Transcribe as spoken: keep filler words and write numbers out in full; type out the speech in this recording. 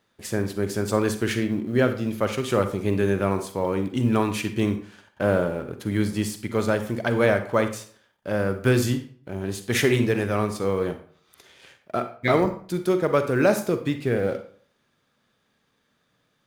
Makes sense, makes sense. And especially we have the infrastructure, I think, in the Netherlands for in, inland shipping uh, to use this because I think highway are quite uh, busy, uh, especially in the Netherlands. So yeah, uh, I Yeah. want to talk about the last topic. Uh,